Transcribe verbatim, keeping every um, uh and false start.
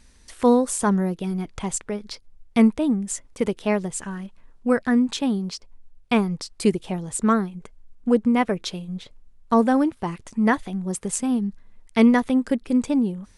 Full summer again at Testbridge, and things, to the careless eye, were unchanged, and, to the careless mind, would never change, although in fact nothing was the same, and nothing could continue